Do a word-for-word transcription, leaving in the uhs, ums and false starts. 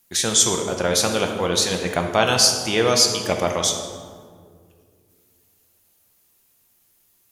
Dirección sur, atravesando las poblaciones de Campanas, Tiebas y Caparroso.